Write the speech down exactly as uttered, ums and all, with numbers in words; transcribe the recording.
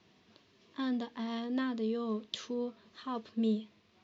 And I need you to help me.